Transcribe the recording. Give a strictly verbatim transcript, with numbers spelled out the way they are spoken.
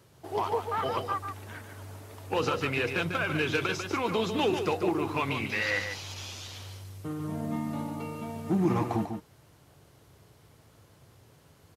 Poza tym jestem pewny, że bez trudu znów to uruchomimy. Pół roku